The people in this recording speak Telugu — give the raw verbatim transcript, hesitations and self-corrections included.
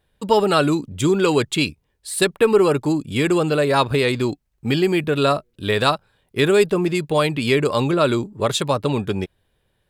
రుతుపవనాలు జూన్లో వచ్చి సెప్టెంబరు వరకు ఏడు వందల యాభై ఐదు మిల్లీమీటర్ల లేదా ఇరవై తొమ్మిది పాయింట్ ఏడు అంగుళాలు వర్షపాతం ఉంటుంది.